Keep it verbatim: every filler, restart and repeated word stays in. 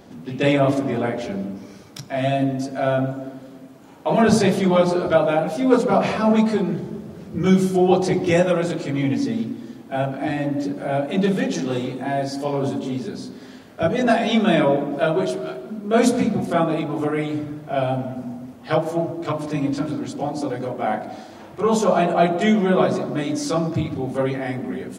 the day after the election. And um, I wanted to say a few words about that, and a few words about how we can move forward together as a community um, and uh, individually as followers of Jesus. Um, in that email, uh, which most people found that email very um, helpful, comforting in terms of the response that I got back, but also I, I do realize it made some people very angry at